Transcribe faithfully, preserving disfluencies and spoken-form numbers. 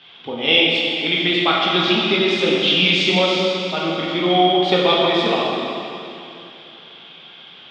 Ponense, ele fez partidas interessantíssimas, mas eu prefiro observar por esse lado.